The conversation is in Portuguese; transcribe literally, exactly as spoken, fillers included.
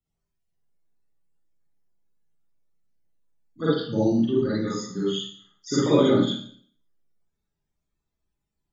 Muito bom, tudo bem, graças a Deus. Você fala de onde?